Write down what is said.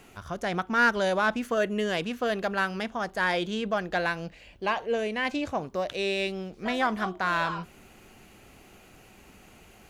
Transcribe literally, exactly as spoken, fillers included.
เข้าใจมากๆเลยว่าพี่เฟิร์นเหนื่อยพี่เฟิร์นกำลังไม่พอใจที่บอลกำลังละเลยหน้าที่ของตัวเองไม่ยอมทำตาม